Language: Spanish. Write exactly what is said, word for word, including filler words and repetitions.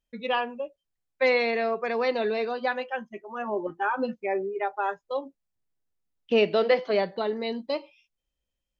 muy grande, pero, pero bueno, luego ya me cansé como de Bogotá, me fui a vivir a Pasto, que es donde estoy actualmente,